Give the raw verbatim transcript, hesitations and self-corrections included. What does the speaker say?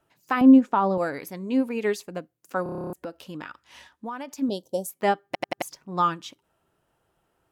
find new followers and new readers for the for when this book came out. Wanted to make this the best launch